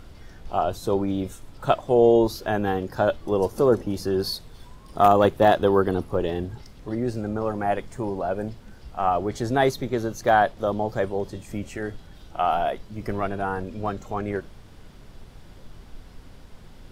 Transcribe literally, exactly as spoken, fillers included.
Uh, so we've cut holes and then cut little filler pieces uh, like that that we're going to put in. We're using the Miller-Matic two eleven, uh, which is nice because it's got the multi-voltage feature. Uh, you can run it on one twenty or